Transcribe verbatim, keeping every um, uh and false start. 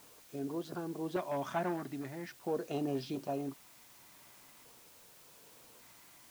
امروز هم روز آخر اردیبهشت پر انرژی ترین